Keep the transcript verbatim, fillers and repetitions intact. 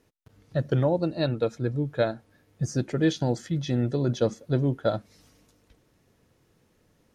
At the northern end of Levuka is the traditional Fijian village of Levuka.